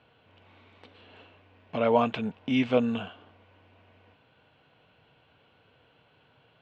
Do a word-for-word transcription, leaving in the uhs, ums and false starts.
but I want an even